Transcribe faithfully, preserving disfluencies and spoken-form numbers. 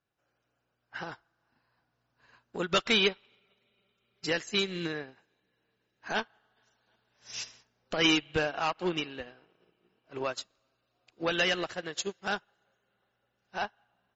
ها والبقية جالسين ها طيب أعطوني الواجب ولا يلا خلنا نشوف ها ها